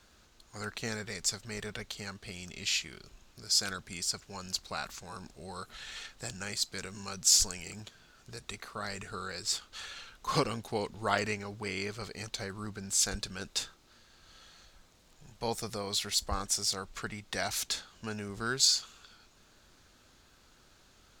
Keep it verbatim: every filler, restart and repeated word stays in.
Other candidates have made it a campaign issue, the centerpiece of one's platform, or that nice bit of mudslinging that decried her as quote-unquote riding a wave of anti-Rubin sentiment. Both of those responses are pretty deft maneuvers.